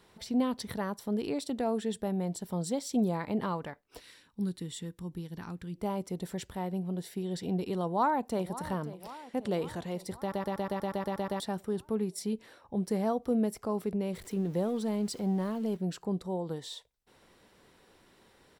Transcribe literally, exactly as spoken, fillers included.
vaccinatiegraad van de eerste dosis bij mensen van zestien jaar en ouder. Ondertussen proberen de autoriteiten de verspreiding van het virus in de Illawarra tegen te gaan. Het leger heeft zich daar de South Wales politie om te helpen met covid negentien welzijns- en nalevingscontroles.